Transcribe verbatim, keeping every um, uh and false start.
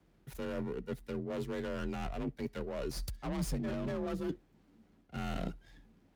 if there ever if there was radar or not. I don't think there was. I want to say no. There wasn't. Uh,